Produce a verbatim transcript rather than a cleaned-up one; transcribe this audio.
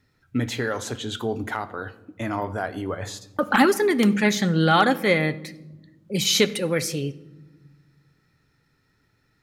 materials such as gold and copper and all of that e-waste? I was under the impression a lot of it is shipped overseas.